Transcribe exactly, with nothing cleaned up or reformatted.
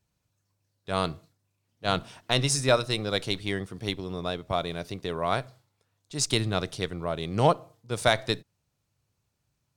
Done. Done. And this is the other thing that I keep hearing from people in the Labor Party, and I think they're right. Just get another Kevin Rudd in. Not the fact that